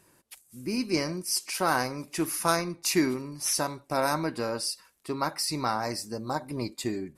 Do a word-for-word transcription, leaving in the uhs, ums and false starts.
Deviance trying to fine-tune some parameters to maximize the magnitude.